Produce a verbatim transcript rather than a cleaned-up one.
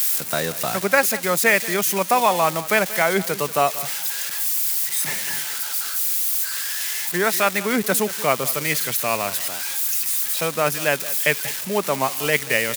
tai jotain. No kun tässäkin on se, että jos sulla tavallaan on pelkkää yhtä tota... jos saat niinku yhtä sukkaa tuosta niskasta alaspäin. Sanotaan silleen, että et muutama leg day